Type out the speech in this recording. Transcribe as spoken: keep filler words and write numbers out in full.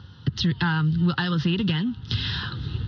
Um, I will say it again.